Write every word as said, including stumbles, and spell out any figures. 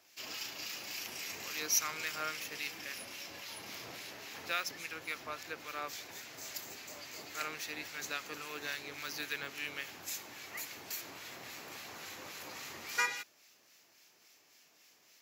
और ये सामने हरम शरीफ है। पचास मीटर के फासले पर आप हरम शरीफ में दाखिल हो जाएंगे, मस्जिद नबवी में।